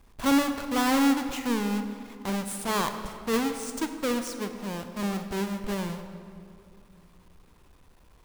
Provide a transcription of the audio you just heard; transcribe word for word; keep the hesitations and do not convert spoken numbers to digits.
Penny climbed the tree and sat face to face with her in the big bed.